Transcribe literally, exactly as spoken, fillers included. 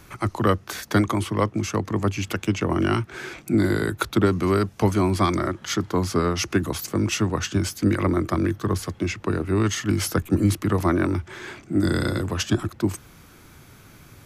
Akurat ten konsulat musiał prowadzić takie działania, które były powiązane czy to ze szpiegostwem, czy właśnie z tymi elementami, które ostatnio się pojawiły, czyli z takim inspirowaniem właśnie aktów